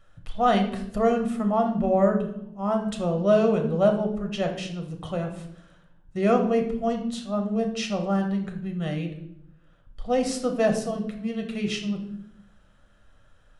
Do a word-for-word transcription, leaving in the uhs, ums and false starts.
Planck thrown from on board onto a low and level projection of the cliff, the only point on which a landing could be made, placed the vessel in communication